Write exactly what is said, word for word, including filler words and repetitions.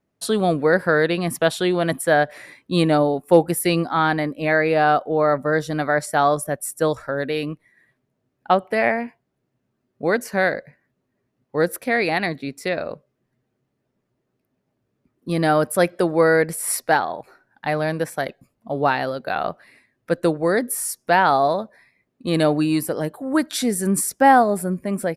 especially when we're hurting, especially when it's a, you know, focusing on an area or a version of ourselves that's still hurting out there. Words hurt. Words carry energy too. You know, it's like the word spell. I learned this like a while ago, but the word spell, you know, we use it like witches and spells and things like